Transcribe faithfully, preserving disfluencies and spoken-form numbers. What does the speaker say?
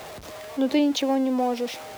но ты ничего не можешь